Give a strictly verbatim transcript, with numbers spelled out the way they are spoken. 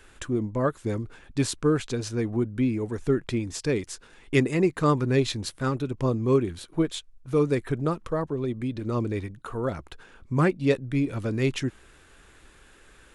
to embark them, dispersed as they would be over thirteen states, in any combinations founded upon motives which, though they could not properly be denominated corrupt, might yet be of a nature